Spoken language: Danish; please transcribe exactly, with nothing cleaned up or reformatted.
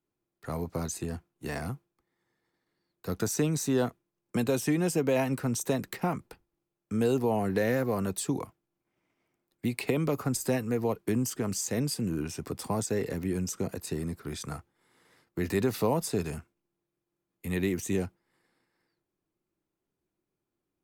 Prabhupada siger, ja. doktor Singh siger, men der synes at være en konstant kamp med vores lave og natur. Vi kæmper konstant med vort ønske om sansenydelse, på trods af, at vi ønsker at tjene Krishna. Vil dette fortsætte? En elev siger,